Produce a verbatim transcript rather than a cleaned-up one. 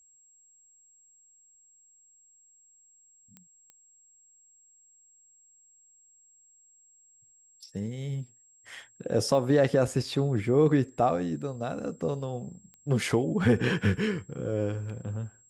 Sim. Eu só vim aqui assistir um jogo e tal, e do nada eu tô num, num show. É, aham.